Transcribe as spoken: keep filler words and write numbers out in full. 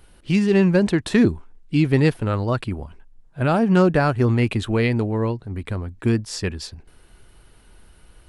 He's an inventor too, even if an unlucky one, and I've no doubt he'll make his way in the world and become a good citizen.